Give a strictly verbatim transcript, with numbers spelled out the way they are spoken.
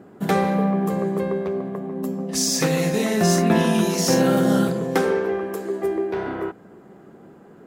Se deslizan